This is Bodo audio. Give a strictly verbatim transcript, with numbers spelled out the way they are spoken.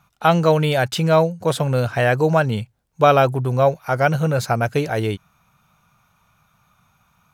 आं गावनि आथिङाव गसंनो हायागौमानि बाला गुदुङाव आगान होनो सानाखै आयै।